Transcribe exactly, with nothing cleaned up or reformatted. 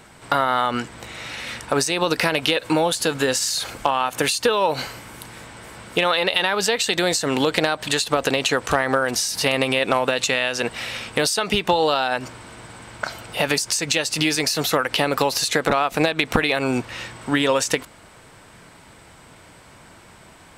Um, I was able to kind of get most of this off. There's still, you know, and, and I was actually doing some looking up just about the nature of primer and sanding it and all that jazz. And, you know, some people uh, have suggested using some sort of chemicals to strip it off, and that'd be pretty unrealistic.